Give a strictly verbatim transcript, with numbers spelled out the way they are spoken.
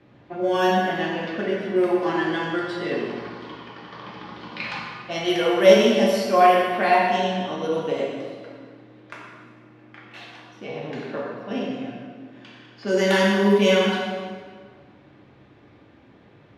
one, and I'm going to put it through on a number two. And it already has started cracking a little bit. See, I have a little purple clay in here. So then I move down to